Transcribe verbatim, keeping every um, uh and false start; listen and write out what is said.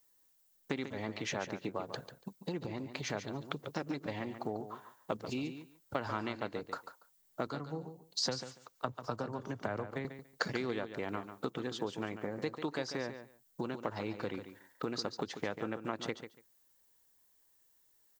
तेरी बहन की शादी की बात है, तेरी बहन की शादी में तू पता अपनी बहन को अभी पढ़ाने का देख, अगर वो सिर्फ अब अगर वो अपने पैरों पे खड़ी हो जाती है ना तो तुझे सोचना ही पड़ेगा। देख तू कैसे है, तूने पढ़ाई करी, तूने सब कुछ किया, तूने अपना अच्छे